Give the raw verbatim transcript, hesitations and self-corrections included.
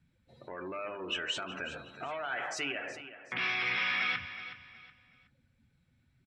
Or Lowe's or something. All right, see ya. See ya.